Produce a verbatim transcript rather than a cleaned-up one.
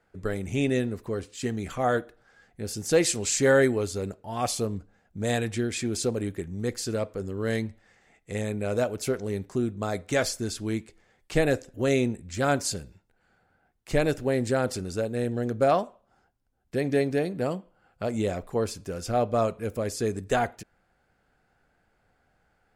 Brain Heenan, of course, Jimmy Hart. You know, Sensational Sherri was an awesome manager. She was somebody who could mix it up in the ring. And uh, that would certainly include my guest this week, Kenneth Wayne Johnson. Kenneth Wayne Johnson, does that name ring a bell? Ding, ding, ding, no? Uh, yeah, of course it does. How about if I say the doctor?